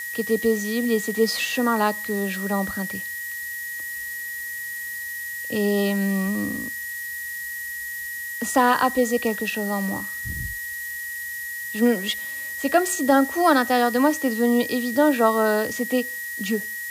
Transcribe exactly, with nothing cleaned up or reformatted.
qui était paisible et c'était ce chemin-là que je voulais emprunter. Et ça a apaisé quelque chose en moi. Je me, je, c'est comme si d'un coup, à l'intérieur de moi, c'était devenu évident, genre, euh, c'était Dieu.